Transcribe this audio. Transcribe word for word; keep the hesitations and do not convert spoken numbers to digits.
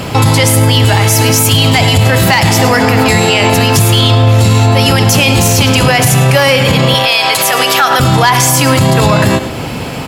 just leave us. We've seen that you perfect the work of your hands. We've seen that you intend to do us good in the end, and so we count them blessed to endure.